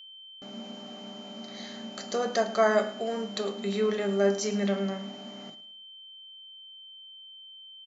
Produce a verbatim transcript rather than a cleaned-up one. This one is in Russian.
Кто такая унту Юлия Владимировна?